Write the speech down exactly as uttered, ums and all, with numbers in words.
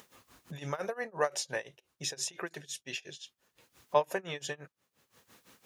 The Mandarin rat snake is a secretive species, often using